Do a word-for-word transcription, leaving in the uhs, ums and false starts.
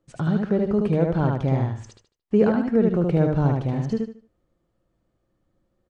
iCritical Care Podcast. The iCritical Care Podcast is